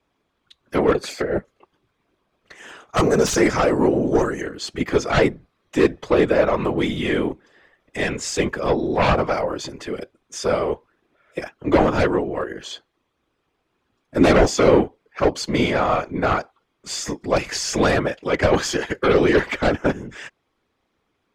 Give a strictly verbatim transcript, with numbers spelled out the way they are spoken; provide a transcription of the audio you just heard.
That works fair. I'm going to say Hyrule Warriors, because I did play that on the Wii U and sink a lot of hours into it. So, yeah, I'm going with Hyrule Warriors. And that also helps me uh, not, sl- like, slam it like I was earlier, kind of